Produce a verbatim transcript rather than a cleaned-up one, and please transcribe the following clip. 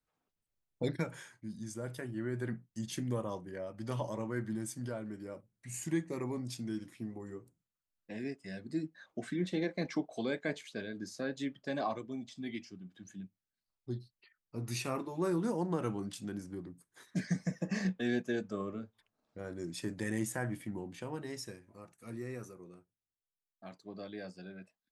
Kanka izlerken yemin ederim içim daraldı ya. Bir daha arabaya binesim gelmedi ya. Biz sürekli arabanın içindeydik film boyu. Evet ya, bir de o filmi çekerken çok kolaya kaçmışlar herhalde. Sadece bir tane arabanın içinde geçiyordu bütün film. Dışarıda olay oluyor, onun arabanın içinden izliyorduk. Evet, evet, doğru. Yani şey deneysel bir film olmuş ama neyse artık Ali'ye yazar o da. Artık o da Ali yazar, evet.